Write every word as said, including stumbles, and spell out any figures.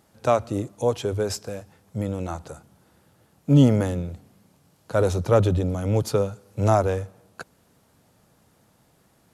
Tati, o, ce veste minunată! Nimeni care să trage din maimuță n-are